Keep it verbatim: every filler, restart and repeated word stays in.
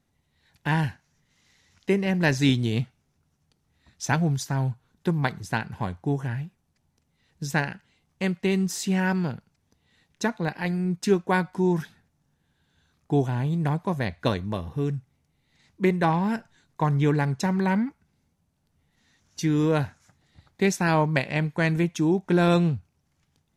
À, tên em là gì nhỉ? Sáng hôm sau, tôi mạnh dạn hỏi cô gái. Dạ, em tên Siam ạ. Chắc là anh chưa qua Kur. Cô gái nói có vẻ cởi mở hơn. Bên đó còn nhiều làng Chăm lắm. Chưa. Thế sao mẹ em quen với chú Klung?